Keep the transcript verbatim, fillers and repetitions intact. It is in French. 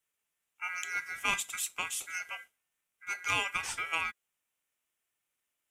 Au milieu du vaste espace libre, le garde se